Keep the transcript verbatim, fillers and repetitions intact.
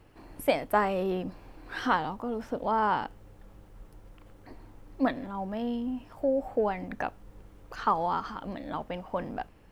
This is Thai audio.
เสียใจค่ะแล้วก็รู้สึกว่าเหมือนเราไม่คู่ควรกับเขาอะค่ะเหมือนเราเป็นคนแบบ